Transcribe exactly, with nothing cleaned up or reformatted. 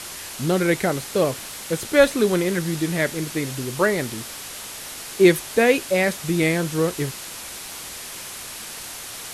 none of that kind of stuff, especially when the interview didn't have anything to do with Brandy. If they asked Deandra if